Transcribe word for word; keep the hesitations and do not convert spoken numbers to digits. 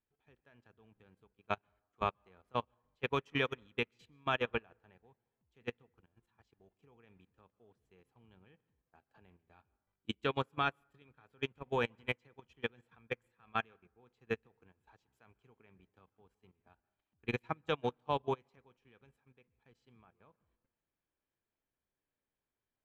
팔 단 자동 변속기가 조합되어서 최고 출력은 이백십 마력을 나타내고 최대 토크는 사십오 킬로그램미터 포스의 성능을 나타냅니다. 이 점 오 스마트 스트림 가솔린 터보 엔진의 최고 출력은 삼백사 마력이고 최대 토크는 사십삼 킬로그램미터 포스입니다. 그리고 삼 점 오 터보의 최고 출력은 삼백팔십 마력,